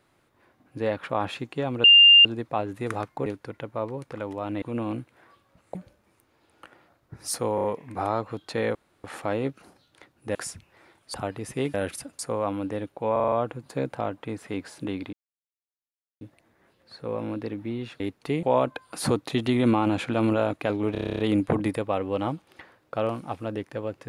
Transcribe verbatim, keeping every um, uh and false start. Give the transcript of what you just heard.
যে একশো আশিকে আমরা যদি পাঁচ দিয়ে ভাগ করি উত্তরটা পাবো, তাহলে ওয়ান গুণন, সো ভাগ হচ্ছে five, that's thirty six. So আমাদের কোয়াড হচ্ছে থার্টি সিক্স ডিগ্রি। সো আমাদের বিশ এইটটি কোয়াড ছত্রিশ ডিগ্রি মান আসলে আমরা ক্যালকুলেটরে ইনপুট দিতে পারবো না, কারণ আপনারা দেখতে পাচ্ছেন